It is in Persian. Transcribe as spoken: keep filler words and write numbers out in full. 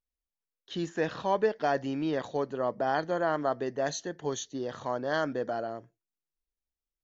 کیسه خواب قدیمی خود را بردارم و به دشت پشتی خانه‌ام ببرم.